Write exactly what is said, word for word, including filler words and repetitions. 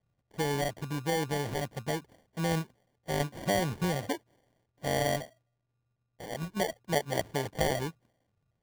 So that could be very, very hard to break. And then, um, hand here, uh, uh, not, not necessarily,